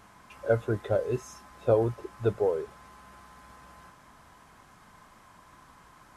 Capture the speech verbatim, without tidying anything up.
"Africa is," thought the boy.